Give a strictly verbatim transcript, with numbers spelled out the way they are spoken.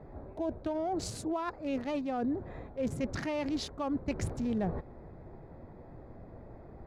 coton, soie et rayon, et c'est très riche comme textile.